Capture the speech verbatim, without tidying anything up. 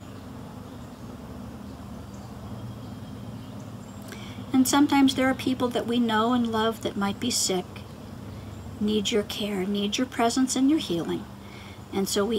And sometimes there are people that we know and love that might be sick, need your care, need your presence and your healing. And so we